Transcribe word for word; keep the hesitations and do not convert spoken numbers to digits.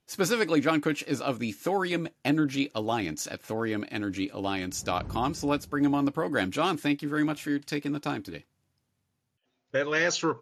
Specifically, John Kutch is of the Thorium Energy Alliance at thorium energy alliance dot com. So let's bring him on the program. John, thank you very much for taking the time today. That last